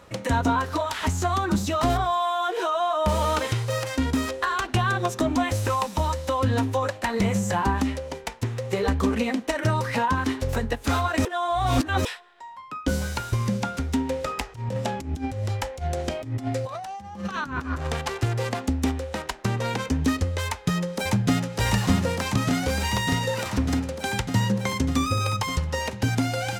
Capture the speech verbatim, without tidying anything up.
Trabajo es solución. Oh, hagamos con nuestro voto la fortaleza de la corriente roja. Frente Flores, no, no.